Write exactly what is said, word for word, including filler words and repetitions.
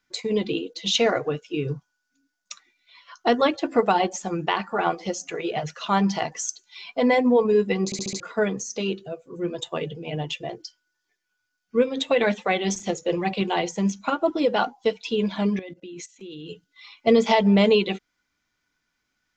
opportunity to share it with you. I'd like to provide some background history as context, and then we'll move into the current state of rheumatoid management. Rheumatoid arthritis has been recognized since probably about fifteen hundred B C and has had many different